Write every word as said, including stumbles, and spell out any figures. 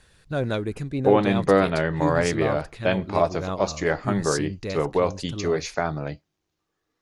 No, no, there can be no Born in Brno, Moravia, then part of Austria-Hungary, to a wealthy Jewish family.